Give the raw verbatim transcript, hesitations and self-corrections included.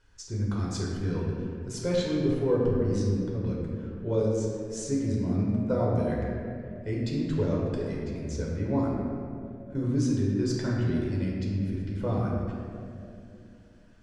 In the concert field, especially before a Parisian public, was Sigismund Thalberg, eighteen twelve to eighteen seventy-one, who visited this country in eighteen fifty-five.